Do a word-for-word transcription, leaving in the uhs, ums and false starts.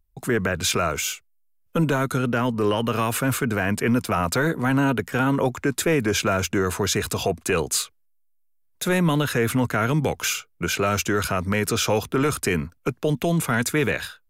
ook weer bij de sluis. Een duiker daalt de ladder af en verdwijnt in het water, waarna de kraan ook de tweede sluisdeur voorzichtig optilt. Twee mannen geven elkaar een boks. De sluisdeur gaat metershoog de lucht in. Het ponton vaart weer weg.